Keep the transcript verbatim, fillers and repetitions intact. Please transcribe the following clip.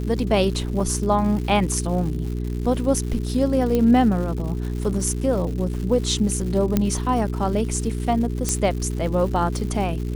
The debate was long and stormy, but was peculiarly memorable for the skill with which Mister Daubeny's higher colleagues defended the steps they were about to take.